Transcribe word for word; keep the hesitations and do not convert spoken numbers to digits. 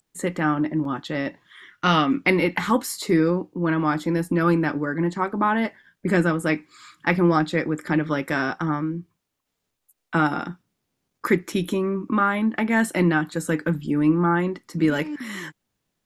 sit down and watch it. Um, and it helps too when I'm watching this, knowing that we're going to talk about it, because I was like, I can watch it with kind of like a um, uh, critiquing mind, I guess, and not just like a viewing mind to be like,